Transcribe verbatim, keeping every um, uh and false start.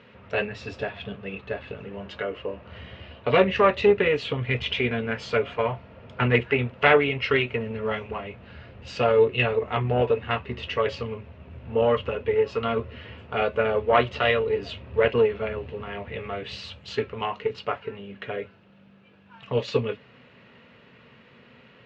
then this is definitely, definitely one to go for. I've only tried two beers from Hitachino Nest so far, and they've been very intriguing in their own way. So, you know, I'm more than happy to try some more of their beers. I know uh, their white ale is readily available now in most supermarkets back in the U K, or some of